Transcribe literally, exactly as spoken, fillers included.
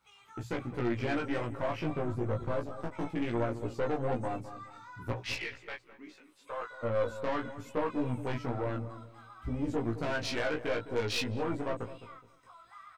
Secretary Janet Yellen cautioned Thursday that prices will continue to rise for several more months, though she expects the recent start, uh, start, startling inflation run to ease over time. She added that uh, she worries about the